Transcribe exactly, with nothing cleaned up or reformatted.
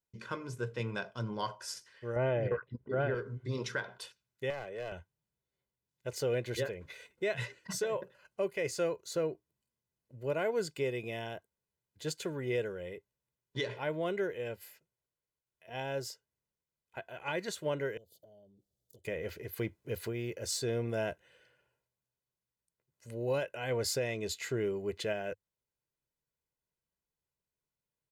becomes the thing that unlocks right, your, right. your being trapped. Yeah, yeah. That's so interesting. Yeah. yeah. So, okay. So, so what I was getting at, just to reiterate, yeah, I wonder if as I, I just wonder if, um, okay, if, if we, if we assume that what I was saying is true, which, uh,